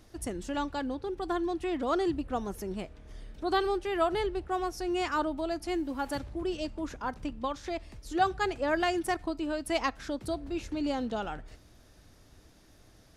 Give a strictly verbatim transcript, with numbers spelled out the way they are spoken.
শ্রীলঙ্কার নতুন প্রধানমন্ত্রী রনিল বিক্রমসিংহে। প্রধানমন্ত্রী রনিল বিক্রমসিংহে আরও বলেছেন, দু হাজার কুড়ি একুশ আর্থিক বর্ষে শ্রীলঙ্কান এয়ারলাইন্সের ক্ষতি হয়েছে একশো চব্বিশ মিলিয়ন ডলার।